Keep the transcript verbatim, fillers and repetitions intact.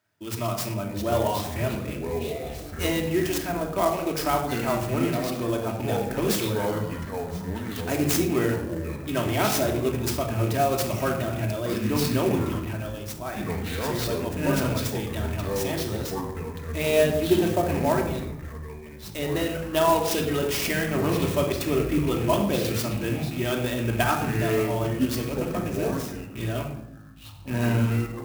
was not some like well-off family, and you're just kind of like, oh, I want to go travel to California, and I want to go like up and down the coast or whatever. I can see where, you know, on the outside, you look at this fucking hotel, it's in the heart of downtown L A, and you don't know what downtown L A is like. So it's like, well, of course I want to stay downtown Los Angeles. And you get the fucking bargain, and then now all of a sudden you're like sharing a room with fucking two other people in bunk beds or something, you know, and the, and the bathroom's down the hall, and you're just like, what the fuck is this, you know? Um,